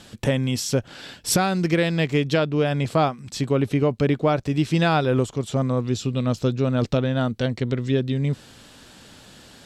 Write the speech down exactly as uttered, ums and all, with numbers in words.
Tennis Sandgren, che già due anni fa si qualificò per i quarti di finale, lo scorso anno ha vissuto una stagione altalenante anche per via di un